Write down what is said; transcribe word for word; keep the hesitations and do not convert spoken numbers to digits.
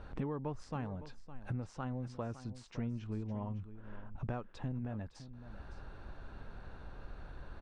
They were both silent, and the silence lasted strangely long, about ten minutes.